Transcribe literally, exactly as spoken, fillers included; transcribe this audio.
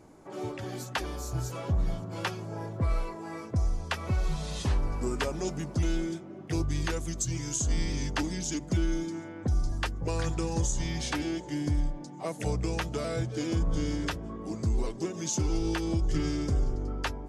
Brother, no be play, no be everything you see, go use a play. Man don't see shake it, I for don't die, tete. Oluwa gbe mi sókè.